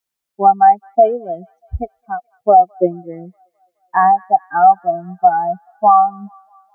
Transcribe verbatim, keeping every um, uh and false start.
For my playlist, Hip Hop Club Bangers, add the album by Fong